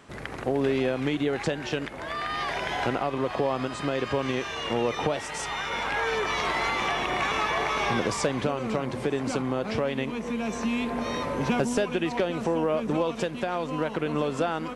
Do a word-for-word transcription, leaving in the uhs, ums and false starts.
all the uh, media attention and other requirements made upon you, or requests, and at the same time trying to fit in some uh, training. Has said that he's going for uh, the World ten thousand record in Lausanne.